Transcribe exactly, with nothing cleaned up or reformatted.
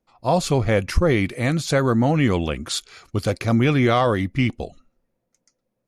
also had trade and ceremonial links with the Kamilaroi people.